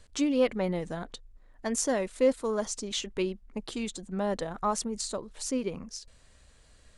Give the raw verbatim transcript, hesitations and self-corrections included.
Juliet may know that, and so, fearful lest he should be accused of the murder, asked me to stop the proceedings.